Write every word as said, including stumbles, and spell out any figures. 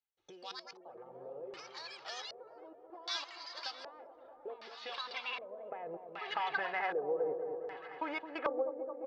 กูว่าก่อนลำเลยเออจำได้ชอบแน่ๆเลยแฟนชอบแน่ๆเลยผู้หญิงที่กับมึง